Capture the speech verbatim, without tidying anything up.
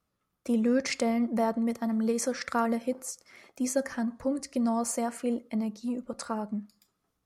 Die Lötstellen werden mit einem Laserstrahl erhitzt, dieser kann punktgenau sehr viel Energie übertragen.